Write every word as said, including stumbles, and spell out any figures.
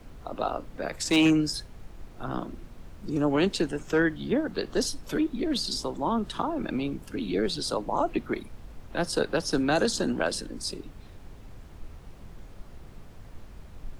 about vaccines. Um, you know, we're into the third year, but this three years is a long time. I mean, three years is a law degree. That's a that's a medicine residency.